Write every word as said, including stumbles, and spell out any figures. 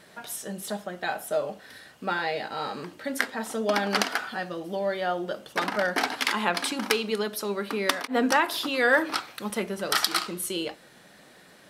and stuff like that. So my um, Principessa one, I have a L'Oreal lip plumper. I have two baby lips over here. And then back here, I'll take this out so you can see.